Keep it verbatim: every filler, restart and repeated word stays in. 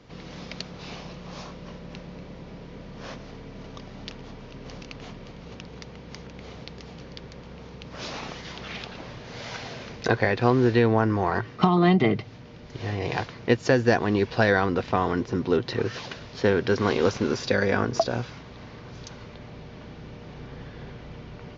Okay, I told him to do one more. Call ended. Yeah, yeah, yeah. It says that when you play around with the phone when it's in Bluetooth, so it doesn't let you listen to the stereo and stuff.